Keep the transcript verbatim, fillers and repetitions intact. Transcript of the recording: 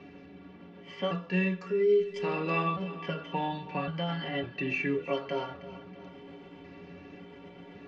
Sate kuih talam, tepung pandan and tissue prata.